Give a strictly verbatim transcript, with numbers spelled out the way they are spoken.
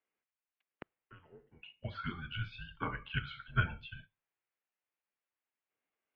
Elle rencontre Océane et Jessie avec qui elle se lie d'amitié.